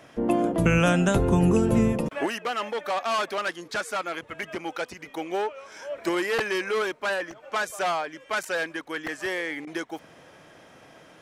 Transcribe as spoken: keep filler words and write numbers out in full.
Oui, Banamboka, ah, tu as Kinshasa, la République démocratique du Congo. Tu es le lot et pas l'ipasa, l'ipasa, Ndeko Eliezer, Ndeko.